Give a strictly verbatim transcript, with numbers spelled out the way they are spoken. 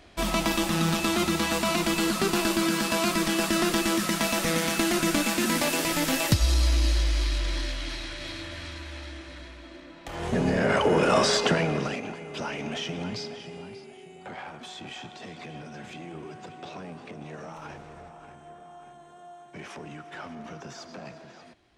In their oil strangling flying machines. Perhaps you should take another view with the plank in your eye before you come for the speck.